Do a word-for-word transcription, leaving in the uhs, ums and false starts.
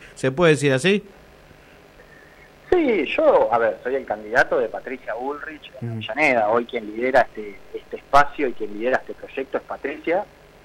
¿Se puede decir así? Sí, yo, a ver, soy el candidato de Patricia Bullrich en Avellaneda. Hoy quien lidera este, este espacio y quien lidera este proyecto es Patricia.